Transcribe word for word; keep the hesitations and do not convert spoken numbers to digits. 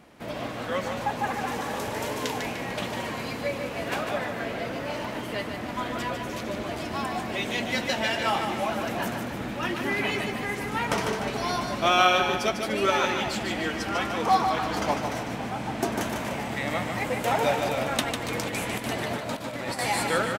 Get the head off. one thirty is the first one? Uh, it's up to uh, each street here. It's Michael. Michael's call. Emma? That's, uh, stir.